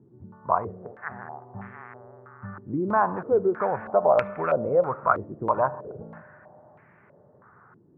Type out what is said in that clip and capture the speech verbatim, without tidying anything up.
bajs. Vi människor brukar ofta bara spola ner vårt bajs i toaletten.